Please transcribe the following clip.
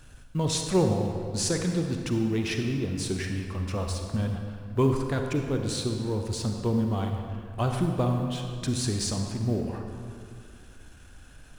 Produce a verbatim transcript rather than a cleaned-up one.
Nostromo, the second of the two racially and socially contrasted men, both captured by the silver of the Saint Baume mine, I feel bound to say something more.